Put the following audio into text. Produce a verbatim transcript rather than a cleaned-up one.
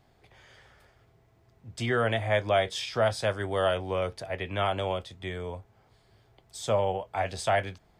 deer in the headlights, stress everywhere I looked. I did not know what to do. So I decided